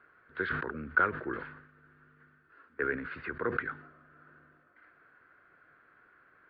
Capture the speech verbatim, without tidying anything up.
Entonces, por un cálculo de beneficio propio,